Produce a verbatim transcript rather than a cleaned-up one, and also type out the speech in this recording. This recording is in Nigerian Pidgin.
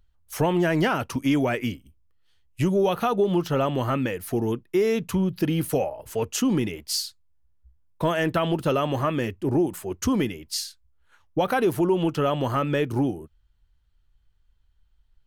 From Nyanya to A Y E. You go waka go Murtala Mohammed for road A two three four for two minutes. Come enter Murtala Mohammed road for two minutes. Waka dey follow Murtala Mohammed road.